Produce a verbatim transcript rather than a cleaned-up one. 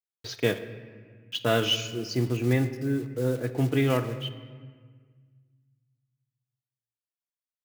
sequer. Estás simplesmente a a cumprir ordens.